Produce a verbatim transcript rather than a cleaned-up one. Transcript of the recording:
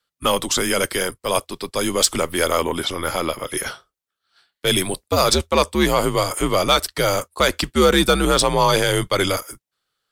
nautuksen jälkeen pelattu tota Jyväskylän vierailu oli sellainen hälläväliä peli, mutta pääasiassa pelattu ihan hyvää, hyvää lätkää. Kaikki pyörii tämän yhden saman aiheen ympärillä.